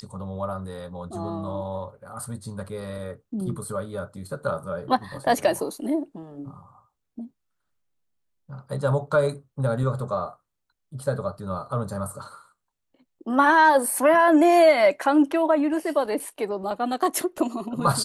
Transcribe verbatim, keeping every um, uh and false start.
って子供もらんで、もう自分の遊び賃だけキープすればいいやっていう人だったら、それはいいかもしれない。まあ、確かにそうですね。うん。あえじゃあもう一回、なんか留学とか行きたいとかっていうのはあるんちゃいますか？まあ、それはね、環境が許せばですけど、なかなかちょっと難